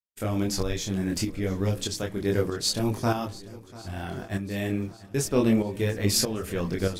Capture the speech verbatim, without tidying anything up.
foam insulation and a T P O roof, just like we did over at Stone Cloud. Uh, and then this building will get a solar field that goes